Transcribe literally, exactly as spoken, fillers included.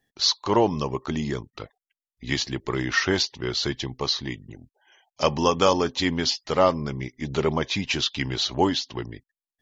скромного клиента, если происшествие с этим последним обладало теми странными и драматическими свойствами,